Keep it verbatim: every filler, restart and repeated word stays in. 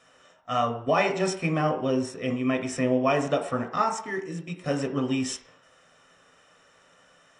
Uh, why it just came out was, and you might be saying, well, why is it up for an Oscar? Is because it released